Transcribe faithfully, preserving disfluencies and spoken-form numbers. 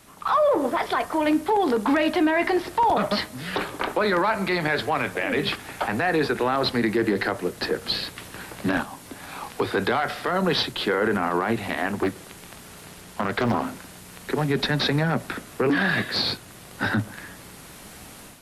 Oh, that's like calling pool the great American sport. Well, your rotten game has one advantage, and that is it allows me to give you a couple of tips. Now, with the dart firmly secured in our right hand, we... Oh, no, come on. Come on, you're tensing up. Relax.